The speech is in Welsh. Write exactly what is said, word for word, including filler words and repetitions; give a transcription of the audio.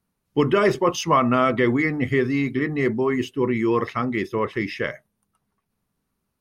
Bwdhaeth Botswana, gewyn heddiw glyn nebwy storïwr Llangeitho Lleisiau.